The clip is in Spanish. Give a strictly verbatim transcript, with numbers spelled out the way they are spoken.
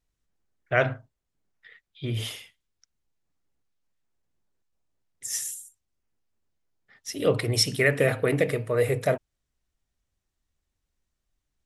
Claro. Y s- sí, o que ni siquiera te das cuenta que podés estar